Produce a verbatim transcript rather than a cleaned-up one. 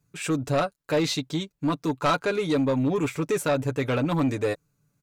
ಶುದ್ಧ, ಕೈಶಿಕಿ ಮತ್ತು ಕಾಕಲಿ ಎಂಬ ಮೂರು ಶ್ರುತಿ ಸಾಧ್ಯತೆಗಳನ್ನು ಹೊಂದಿದೆ.